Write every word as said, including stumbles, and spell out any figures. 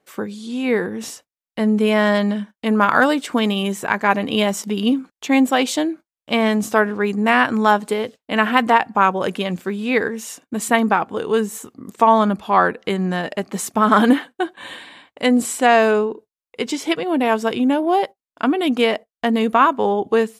for years. And then in my early twenties, I got an E S V translation and started reading that and loved it. And I had that Bible again for years, the same Bible. It was falling apart in the at the spine. And so it just hit me one day. I was like, you know what? I'm going to get a new Bible with